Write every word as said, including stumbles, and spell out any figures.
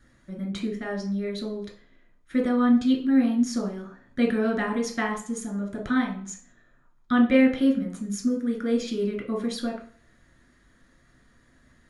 more than two thousand years old, for though on deep moraine soil, they grow about as fast as some of the pines. On bare pavements and smoothly glaciated, overswept